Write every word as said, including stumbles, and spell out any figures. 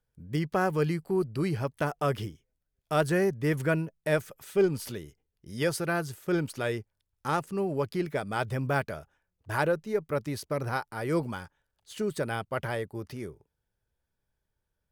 दीपावलीको दुई हप्ताअघि अजय देवगन एफ फिल्म्सले यशराज फिल्म्सलाई आफ्नो वकिलका माध्यमबाट भारतीय प्रतिस्पर्धा आयोगमा सूचना पठाएको थियो।